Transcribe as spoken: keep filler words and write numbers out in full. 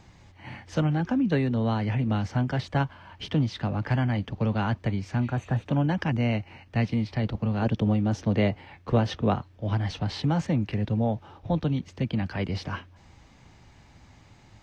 その中身というのはやはりまあ参加した人にしかわからないところがあったり、参加した人の中で大事にしたいところがあると思いますので、詳しくはお話はしませんけれども、本当に素敵な会でした。